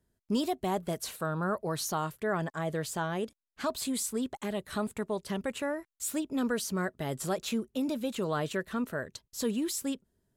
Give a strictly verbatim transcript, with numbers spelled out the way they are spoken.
Need a bed that's firmer or softer on either side? Helps you sleep at a comfortable temperature? Sleep Number Smart Beds let you individualize your comfort, so you sleep